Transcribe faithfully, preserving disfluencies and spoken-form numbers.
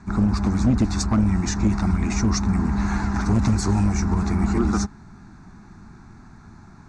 Кому что возьмите эти спальные мешки там или еще что-нибудь, кто в этом целом ночью будет и находиться.